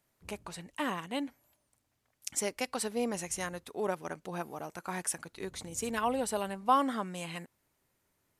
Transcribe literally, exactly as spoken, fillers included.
Kekkosen äänen. Se Kekkosen viimeiseksi jäänyt uuden vuoden puheenvuorolta kahdeksankymmentäyksi, niin siinä oli jo sellainen vanhan miehen